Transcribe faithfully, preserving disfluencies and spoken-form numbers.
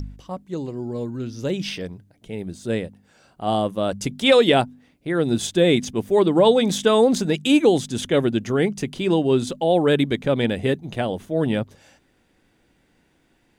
popularization, I can't even say it, of uh, tequila here in the States. Before the Rolling Stones and the Eagles discovered the drink, tequila was already becoming a hit in California.